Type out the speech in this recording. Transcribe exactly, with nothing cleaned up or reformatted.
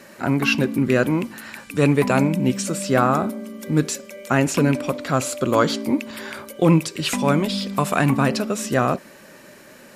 angeschnitten werden, werden wir dann nächstes Jahr mit einzelnen Podcasts beleuchten. Und ich freue mich auf ein weiteres Jahr.